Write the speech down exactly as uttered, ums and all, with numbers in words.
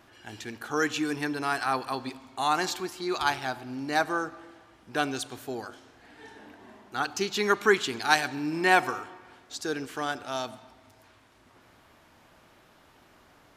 and to encourage you in him tonight. I, I'll be honest with you, I have never done this before. Not teaching or preaching. I have never stood in front of